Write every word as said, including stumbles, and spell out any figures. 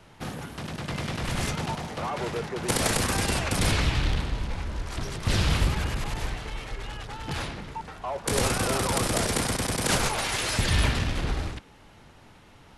Bravo wird gesichert. Aufklärungsdrohne online.